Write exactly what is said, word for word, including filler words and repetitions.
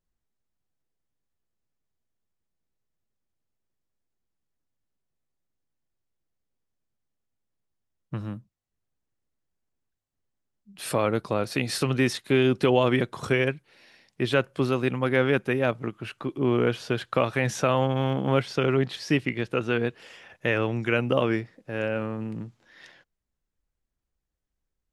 Uhum. Fora, claro. Sim, se tu me dizes que o teu hobby é correr, eu já te pus ali numa gaveta, yeah, porque os co- o- as pessoas que correm são umas pessoas muito específicas, estás a ver? É um grande hobby. Ehm,